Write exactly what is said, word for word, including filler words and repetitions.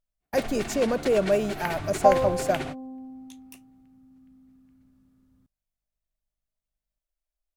ake ce mata Yamai a ƙasar Hausa?